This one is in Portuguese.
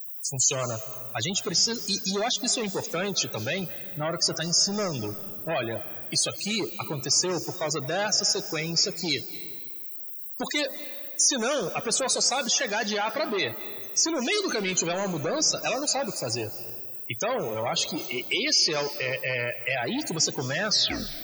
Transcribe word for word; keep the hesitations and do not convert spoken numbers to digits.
funciona. A gente precisa, e, e eu acho que isso é importante também na hora que você está ensinando. Olha, isso aqui aconteceu por causa dessa sequência aqui. Porque, senão, a pessoa só sabe chegar de A para B. Se no meio do caminho tiver uma mudança, ela não sabe o que fazer. Então, eu acho que esse é, é, é, é aí que você começa